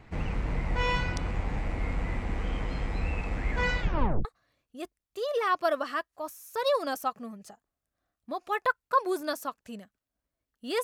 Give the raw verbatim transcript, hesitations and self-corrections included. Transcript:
यति लापरवाह कसरी हुन सक्नुहुन्छ? म पटक्क बुझ्न सक्तिनँ। यस